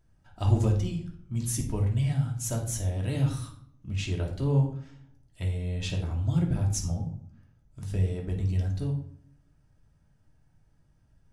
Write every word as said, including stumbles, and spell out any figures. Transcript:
אהובתי מציפורניה צץ הירח, משירתו אה, של עמר בעצמו ובנגינתו.